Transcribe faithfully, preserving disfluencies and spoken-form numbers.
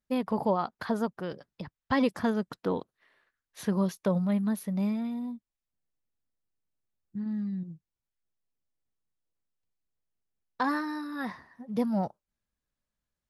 で、ここは家族、やっぱり家族と過ごすと思いますね。うん。ああ、でも、